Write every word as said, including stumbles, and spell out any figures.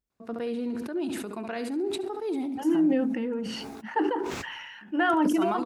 papel higiênico também. A gente foi comprar e já não tinha papel higiênico. Ai, meu Deus. Não, aqui não,